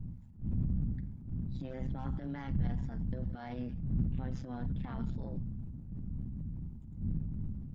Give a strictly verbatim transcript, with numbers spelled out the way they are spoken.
She is one of the members of Dubai Municipal Council.